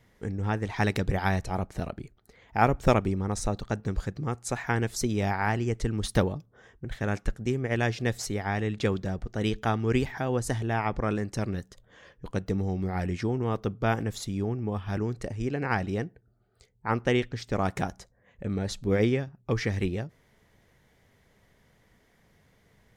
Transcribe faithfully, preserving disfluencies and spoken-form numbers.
إنه هذه الحلقة برعاية عرب ثربي. عرب ثربي منصة تقدم خدمات صحة نفسية عالية المستوى من خلال تقديم علاج نفسي عالي الجودة بطريقة مريحة وسهلة عبر الإنترنت. يقدمه معالجون وأطباء نفسيون مؤهلون تأهيلا عاليا عن طريق اشتراكات إما أسبوعية أو شهرية.